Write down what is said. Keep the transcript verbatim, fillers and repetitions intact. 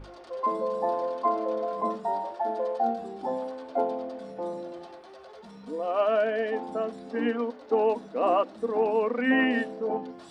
Laita silto katro riso,